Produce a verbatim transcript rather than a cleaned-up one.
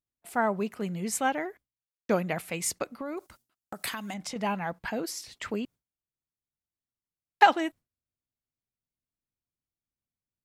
for our weekly newsletter, joined our Facebook group, or commented on our post, tweet, well, it,